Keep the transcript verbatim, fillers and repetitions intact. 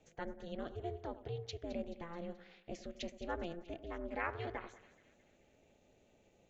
Costantino diventò principe ereditario e successivamente Langravio d'Asti.